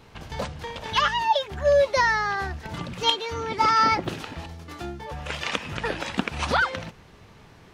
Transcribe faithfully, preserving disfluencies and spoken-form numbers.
아이고다 재롱아